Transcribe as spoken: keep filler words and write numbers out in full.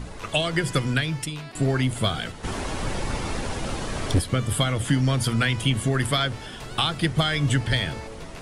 August of nineteen forty-five. He spent the final few months of nineteen forty-five occupying Japan.